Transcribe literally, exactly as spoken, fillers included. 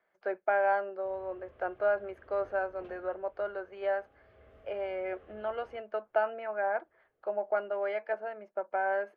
estoy pagando, donde están todas mis cosas, donde duermo todos los días, eh, no lo siento tan mi hogar como cuando voy a casa de mis papás